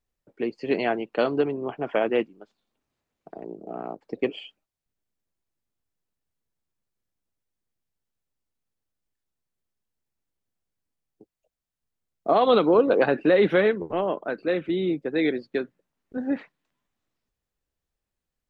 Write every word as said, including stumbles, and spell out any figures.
بلاي ستيشن يعني الكلام ده من واحنا في اعدادي مثلا، يعني ما افتكرش. اه ما انا بقول لك هتلاقي، فاهم، اه هتلاقي في كاتيجوريز كده.